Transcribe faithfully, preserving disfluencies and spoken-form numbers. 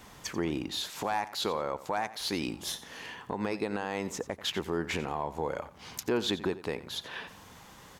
threes, flax oil, flax seeds, omega nines, extra virgin olive oil. Those are good things.